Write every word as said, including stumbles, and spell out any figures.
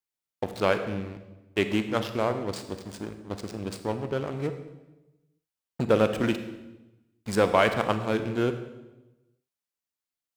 auf Seiten der Gegner schlagen, was, was, das, was das Investorenmodell angeht. Und dann natürlich dieser weiter anhaltende